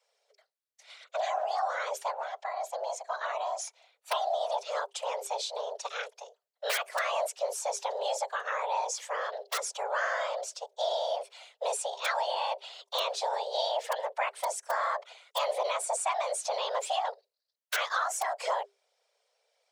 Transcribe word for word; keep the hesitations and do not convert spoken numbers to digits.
I realized that rappers and musical artists, they needed help transitioning to acting. My clients consist of musical artists from Busta Rhymes to Eve, Missy Elliott, Angela Yee from The Breakfast Club, and Vanessa Simmons, to name a few. I also coach